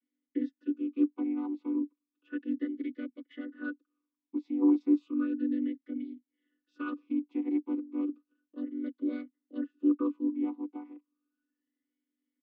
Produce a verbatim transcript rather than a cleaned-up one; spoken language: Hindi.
इस स्थिति के परिणाम स्वरूप छठी तंत्रिका पक्षाघात, उसी ओर से सुनाई देने में कमी, साथ ही चेहरे पर दर्द और लकवा और फोटोफोबिया होता है।